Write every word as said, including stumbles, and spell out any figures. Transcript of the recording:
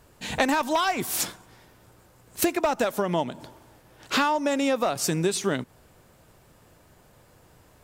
and have life. Think about that for a moment. How many of us in this room